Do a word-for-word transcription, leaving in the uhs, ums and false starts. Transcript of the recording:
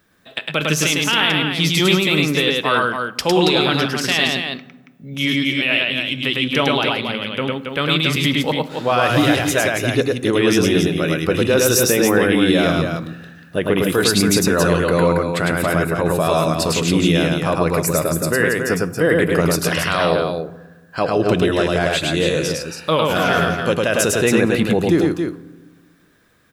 but at the same time, he's doing things that are, are totally one hundred percent you, you, uh, that you don't like. Like don't, don't, don't eat these people. Well, yeah, exactly. He, he, he, he doesn't eat anybody, but he does this thing where he, um, like when he first meets a girl, he'll go and try and find her profile on social media and public and stuff. It's very, it's a very good glimpse into how how open your life actually is. Oh, uh, but that's a thing that people do.